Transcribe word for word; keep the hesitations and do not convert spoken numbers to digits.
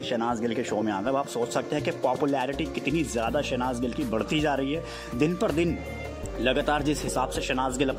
शहनाज गिल के शो में आ गए। आप सोच सकते हैं कि पॉपुलैरिटी कितनी ज़्यादा शहनाज गिल की बढ़ती जा रही है। दिन पर दिन लगातार जिस हिसाब से शहनाज गिल